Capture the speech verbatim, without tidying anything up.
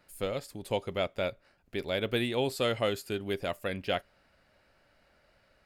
first. We'll talk about that a bit later. But he also hosted with our friend Jack